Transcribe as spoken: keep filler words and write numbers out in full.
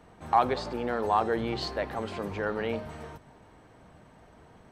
Augustiner lager yeast that comes from Germany.